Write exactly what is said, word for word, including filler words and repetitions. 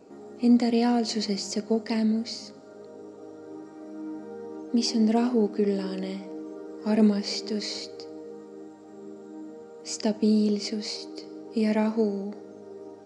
enda reaalsusest see kogemus, mis on rahuküllane, armastust, stabiilsust ja rahu.